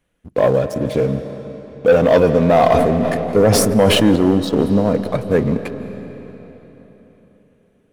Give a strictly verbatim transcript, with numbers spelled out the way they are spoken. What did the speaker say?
but I wear to the gym. But then other than that, I think the rest of my shoes are all sort of Nike, I think.